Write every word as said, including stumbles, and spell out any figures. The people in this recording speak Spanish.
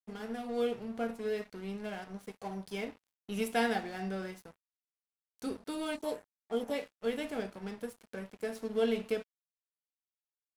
semana hubo un partido de Turín, no sé con quién, y sí estaban hablando de eso. Tú, tú ahorita, ahorita, ahorita que me comentas que practicas fútbol, ¿en qué